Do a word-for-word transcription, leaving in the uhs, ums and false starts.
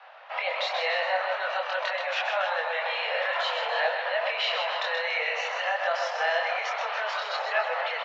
wiecznie, zarówno w otoczeniu szkolnym, jak i rodzinnym. Lepiej się uczy, jest radosne, jest po prostu zdrowym dzieckiem.